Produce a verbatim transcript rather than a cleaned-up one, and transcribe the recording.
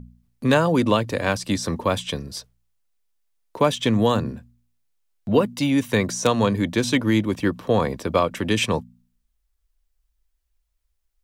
Now we'd like to ask you some questions. Question one. What do you think someone who disagreed with your point about traditional